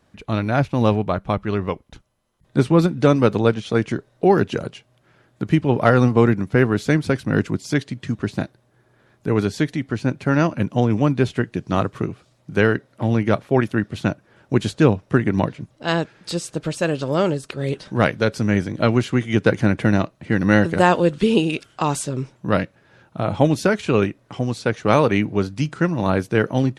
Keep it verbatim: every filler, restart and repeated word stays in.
on a national level by popular vote. This wasn't done by the legislature or a judge. The people of Ireland voted in favor of same-sex marriage with sixty-two percent. There was a sixty percent turnout, and only one district did not approve. There only got forty-three percent, which is still a pretty good margin. Uh, just the percentage alone is great. Right, that's amazing. I wish we could get that kind of turnout here in America. That would be awesome. Right. Uh, homosexuality, homosexuality was decriminalized there only